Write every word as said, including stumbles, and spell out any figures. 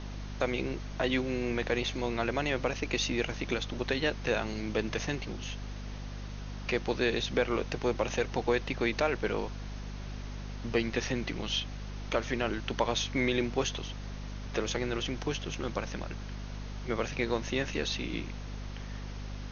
también hay un mecanismo en Alemania, me parece, que si reciclas tu botella te dan veinte céntimos. Que puedes verlo, te puede parecer poco ético y tal, pero veinte céntimos, que al final tú pagas mil impuestos, te lo saquen de los impuestos, no me parece mal. Me parece que conciencia sí,